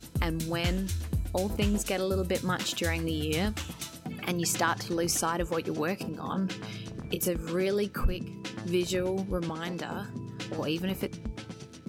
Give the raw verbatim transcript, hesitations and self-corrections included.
And when all things get a little bit much during the year and you start to lose sight of what you're working on, it's a really quick visual reminder, or even if it